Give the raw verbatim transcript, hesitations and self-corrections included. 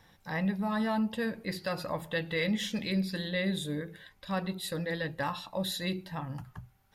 Eine Variante ist das auf der dänischen Insel Læsø traditionelle Dach aus Seetang.